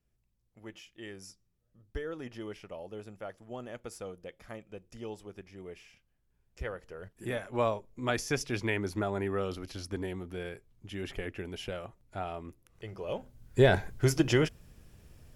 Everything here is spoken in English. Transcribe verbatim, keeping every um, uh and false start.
which is barely Jewish at all. There's in fact one episode that kind that deals with a Jewish character. Yeah, well, my sister's name is Melanie Rose, which is the name of the Jewish character in the show. Um, in Glow? Yeah. Who's the Jewish?